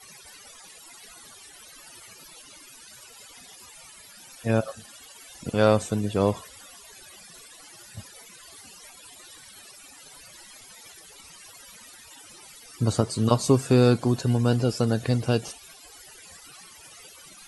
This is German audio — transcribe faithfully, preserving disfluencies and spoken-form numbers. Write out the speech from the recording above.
Ja, ja, finde ich auch. Was hast du noch so für gute Momente aus deiner Kindheit?